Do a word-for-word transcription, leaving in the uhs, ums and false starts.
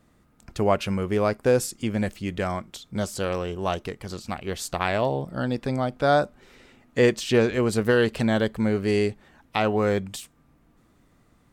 to watch a movie like this, even if you don't necessarily like it because it's not your style or anything like that. It's just, it was a very kinetic movie. I would